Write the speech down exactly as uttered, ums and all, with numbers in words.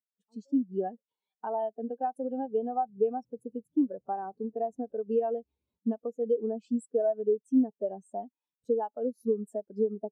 v příštích dílech, ale tentokrát se budeme věnovat dvěma specifickým preparátům, které jsme probírali naposledy u naší skvělé vedoucí na terase při západu slunce, protože my tak